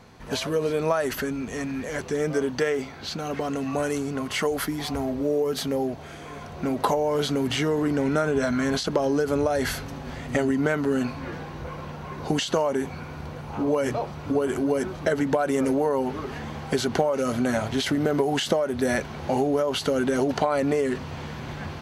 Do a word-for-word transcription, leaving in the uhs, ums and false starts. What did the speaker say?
It's realer than life, and, and at the end of the day, it's not about no money, no trophies, no awards, no, no cars, no jewelry, no none of that, man. It's about living life and remembering who started what, what, what everybody in the world is a part of now. Just remember who started that, or who else started that, who pioneered